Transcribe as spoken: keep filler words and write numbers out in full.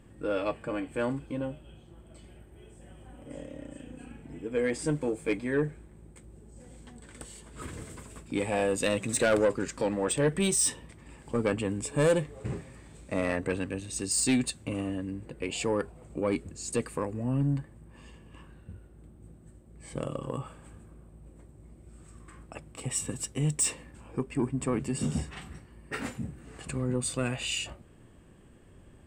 the upcoming film, you know. And a very simple figure. He has Anakin Skywalker's Clone Wars hairpiece, Qui-Gon Jinn's head, and President Business's suit, and a short white stick for a wand. So, I guess that's it. I hope you enjoyed this tutorial slash